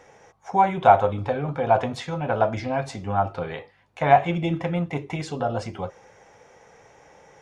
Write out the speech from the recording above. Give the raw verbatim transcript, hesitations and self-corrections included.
Fu aiutato ad interrompere la tensione dall'avvicinarsi di un altro re, che era evidentemente teso dalla situazione.